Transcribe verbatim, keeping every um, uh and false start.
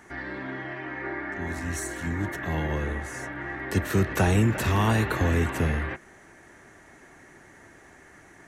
Du siehst gut aus. Das wird dein Tag heute.